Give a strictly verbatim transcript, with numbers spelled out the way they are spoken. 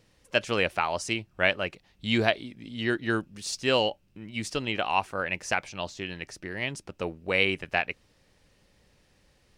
that's really a fallacy, right? Like you ha- you're you're still you still need to offer an exceptional student experience, but the way that that